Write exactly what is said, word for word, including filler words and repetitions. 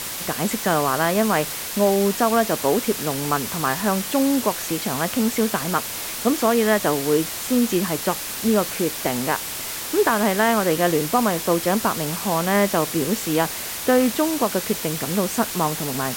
解釋就係話啦，因為澳洲咧就補貼農民同埋向中國市場咧傾銷債務，咁所以咧就會先至係作呢個決定㗎。咁但係咧，我哋嘅聯邦貿易部長白明漢呢就表示啊，對中國嘅決定感到失望同埋